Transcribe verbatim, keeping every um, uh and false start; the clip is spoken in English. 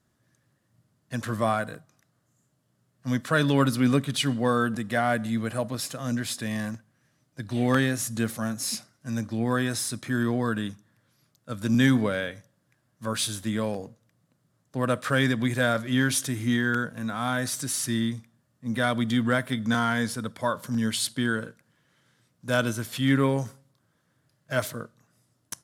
and provided. And we pray, Lord, as we look at your word, that God, you would help us to understand the glorious difference and the glorious superiority of the new way versus the old. Lord, I pray that we'd have ears to hear and eyes to see. And God, we do recognize that apart from your Spirit, that is a futile effort.